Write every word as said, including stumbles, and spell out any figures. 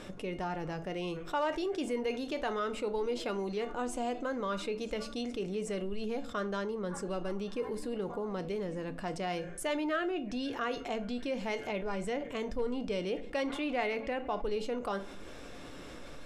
किरदार अदा करें। ख़वातीन की ज़िंदगी के तमाम शोबों में शमूलियत और सेहतमंद माशरे की तश्कील के लिए ज़रूरी है ख़ानदानी मनसूबाबंदी के उसूलों को मद्देनज़र रखा जाए। सेमिनार में डी आई एफ डी के health adviser Anthony डेले, country director population